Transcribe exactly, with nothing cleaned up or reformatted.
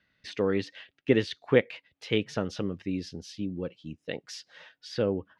stories, get his quick takes on some of these and see what he thinks. So